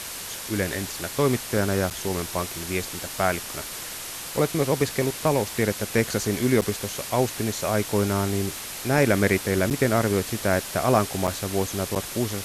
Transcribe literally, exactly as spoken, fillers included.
Ylen entisenä toimittajana ja Suomen Pankin viestintäpäällikkönä. Olet myös opiskellut taloustiedettä Texasin yliopistossa Austinissa aikoinaan, niin näillä meriteillä, miten arvioit sitä, että Alankomaissa vuosina tuhatkuusisataaseitsemänkymmentä